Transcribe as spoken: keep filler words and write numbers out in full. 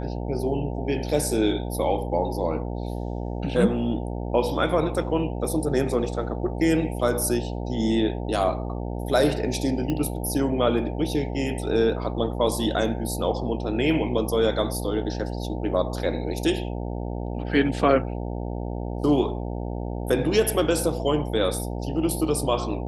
Personen, wo wir Interesse zu aufbauen sollen. Mhm. Ähm, aus dem einfachen Hintergrund, das Unternehmen soll nicht dran kaputt gehen, falls sich die ja, vielleicht entstehende Liebesbeziehung mal in die Brüche geht, äh, hat man quasi Einbüßen auch im Unternehmen und man soll ja ganz doll geschäftlich und privat trennen, richtig? Auf jeden Fall. So, wenn du jetzt mein bester Freund wärst, wie würdest du das machen?